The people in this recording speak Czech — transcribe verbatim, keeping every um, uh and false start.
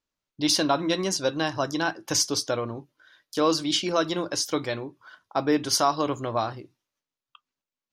Když se nadměrně zvedne hladina testosteronu, tělo zvýší hladinu estrogenu, aby dosáhlo rovnováhy.